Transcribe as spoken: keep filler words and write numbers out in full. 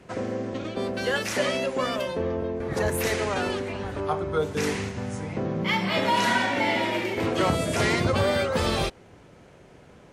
Just save the world. Just save the world. Happy birthday. See? Happy birthday. Just save the world.